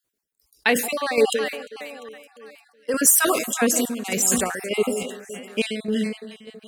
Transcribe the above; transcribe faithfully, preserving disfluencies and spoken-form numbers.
I feel like it was so interesting when I started in